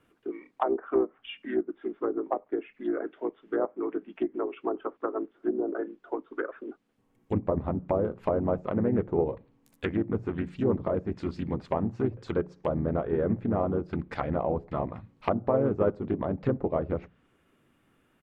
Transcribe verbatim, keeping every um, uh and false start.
im Angriffsspiel bzw. im Abwehrspiel ein Tor zu werfen oder die gegnerische Mannschaft daran zu hindern, ein Tor zu werfen. Und beim Handball fallen meist eine Menge Tore. Ergebnisse wie vierunddreißig zu siebenundzwanzig, zuletzt beim Männer-E M-Finale, sind keine Ausnahme. Handball sei zudem ein temporeicher Sport.